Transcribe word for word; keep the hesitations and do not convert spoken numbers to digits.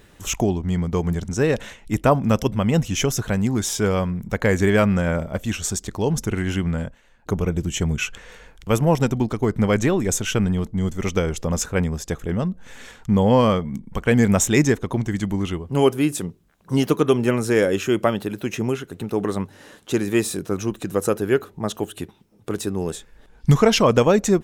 в школу мимо дома Нернзея, и там на тот момент еще сохранилась э, такая деревянная афиша со стеклом, старорежимная, «Кабаре летучая мышь». Возможно, это был какой-то новодел, я совершенно не, не утверждаю, что она сохранилась с тех времен, но, по крайней мере, наследие в каком-то виде было живо. Ну вот видите, не только дом Нернзея, а еще и память о летучей мыши каким-то образом через весь этот жуткий двадцатый век московский протянулась. Ну хорошо, а давайте